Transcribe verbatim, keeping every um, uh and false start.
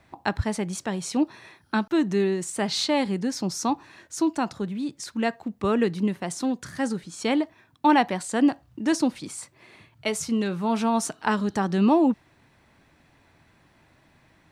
Après sa disparition, un peu de sa chair et de son sang sont introduits sous la coupole d'une façon très officielle, en la personne de son fils. Est-ce une vengeance à retardement ou